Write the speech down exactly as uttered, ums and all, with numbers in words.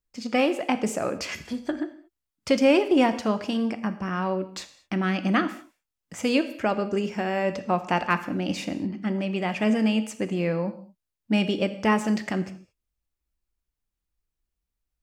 to today's episode. Today we are talking about, am I enough? So you've probably heard of that affirmation and maybe that resonates with you. Maybe it doesn't completely.